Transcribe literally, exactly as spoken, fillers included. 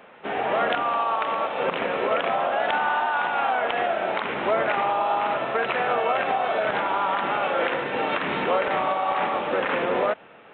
We're not Brazil, we're Northern Ireland. We're not Brazil, we're Northern Ireland. We're not Brazil, we're